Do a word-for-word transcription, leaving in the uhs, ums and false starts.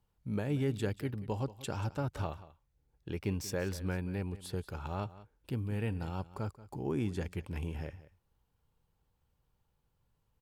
میں یہ جیکٹ بہت چاہتا تھا لیکن سیلز مین نے مجھ سے کہا کہ میرے ناپ کا کوئی جیکٹ نہیں ہے۔